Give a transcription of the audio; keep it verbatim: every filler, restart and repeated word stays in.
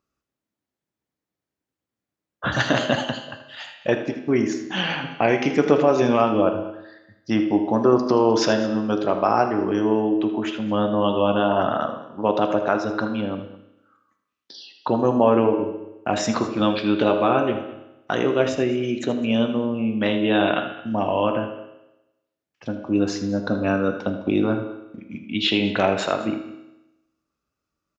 É tipo isso. Aí o que que eu tô fazendo agora? Tipo, quando eu tô saindo do meu trabalho, eu tô costumando agora voltar para casa caminhando. Como eu moro a cinco quilômetros do trabalho, aí eu gasto aí caminhando em média uma hora, tranquila assim, na caminhada tranquila, e e chego em casa, sabe?